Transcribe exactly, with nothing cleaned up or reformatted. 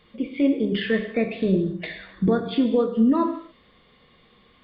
Medicine interested him, but he was not